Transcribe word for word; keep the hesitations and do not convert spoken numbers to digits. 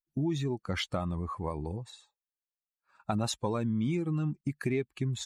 узел каштановых волос. Она спала мирным и крепким